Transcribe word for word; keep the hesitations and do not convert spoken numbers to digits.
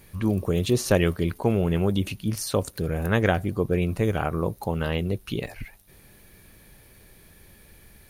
È dunque necessario che il Comune modifichi il software anagrafico per integrarlo con A N P R.